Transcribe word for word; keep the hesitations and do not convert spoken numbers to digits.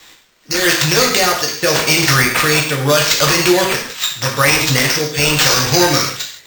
There is no doubt that self-injury creates a rush of endorphins, the brain's natural pain-killing hormones.